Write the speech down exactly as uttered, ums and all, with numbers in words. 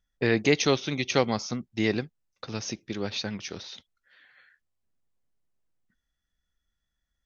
Ee, geç olsun güç olmasın diyelim. Klasik bir başlangıç olsun.